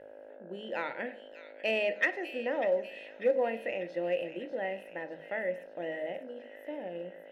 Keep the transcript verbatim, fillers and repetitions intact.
We are. And I just know you're going to enjoy and be blessed by the first, or let me say,